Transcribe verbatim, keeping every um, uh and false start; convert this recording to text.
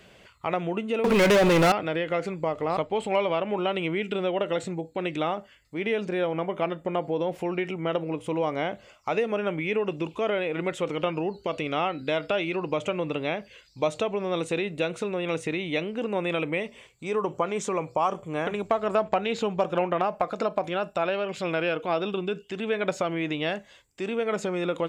ஆனால் முடிஞ்ச அளவுக்கு முன்னாடி வந்தீங்கன்னா நிறைய கலெக்ஷன் பார்க்கலாம். சப்போஸ் உங்களால் வர முடியல, நீங்கள் வீட்டில் இருந்தால் கூட கலெக்ஷன் புக் பண்ணிக்கலாம். வீடியோவில் தெரிய நம்பர் கான்டாக்ட் பண்ணால் போதும், ஃபுல் டீட்டெயில் மேடம் உங்களுக்கு சொல்லுவாங்க. அதே மாதிரி நம்ம ஈரோடு துர்கா ரெடிமேட்ஸ் கரெக்டான ரூட் பார்த்தீங்கன்னா டேரெக்டாக ஈரோடு பஸ் ஸ்டாண்ட் வந்துருங்க. பஸ் ஸ்டாப்பில் இருந்தாலும் சரி, ஜங்ஷன் வந்தீங்கனாலும் சரி, எங்கேருந்து வந்தீங்கனாலுமே ஈரோடு பன்னீர்செல்வம் பார்க்குங்க. நீங்கள் பார்க்குறதா பன்னீர்செல்வம் பார்க் ரவுண்டானா பக்கத்தில் பார்த்தீங்கன்னா தலைவர்கள் நிறையா இருக்கும். அதிலிருந்து திருவேங்கடசாமி வீதிங்க. திருவேங்கடசாமி வீதியில்